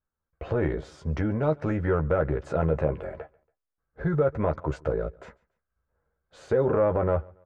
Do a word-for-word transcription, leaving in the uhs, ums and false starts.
Please do not leave your baggage unattended. Hyvät matkustajat. Seuraavana